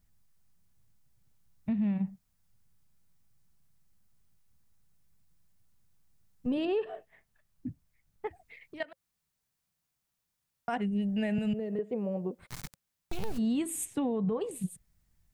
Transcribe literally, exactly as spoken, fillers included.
Mhm. Me? Já não faz, né, n- n- nesse mundo. Que isso? Dois?